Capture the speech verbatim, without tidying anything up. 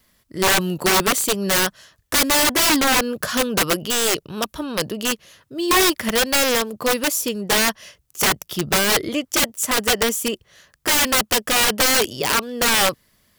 ꯂꯝꯀꯣꯏꯕꯁꯤꯡꯅ ꯀꯟꯅꯥꯗꯥ ꯂꯣꯟ ꯈꯪꯗꯕꯒꯤ ꯃꯐꯝ ꯑꯗꯨꯒꯤ ꯃꯤꯑꯣꯏ ꯈꯔꯅ ꯂꯝꯀꯣꯏꯕꯁꯤꯡꯗ ꯆꯠꯈꯤꯕ ꯂꯤꯆꯠ ꯁꯥꯖꯠ ꯑꯁꯤ ꯀꯔꯅꯥꯇꯀꯥꯗ ꯌꯥꯝꯅ